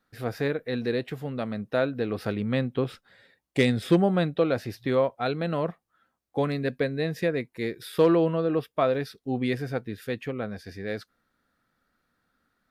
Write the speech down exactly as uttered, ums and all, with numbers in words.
satisfacer el derecho fundamental de los alimentos que en su momento le asistió al menor, con independencia de que solo uno de los padres hubiese satisfecho las necesidades.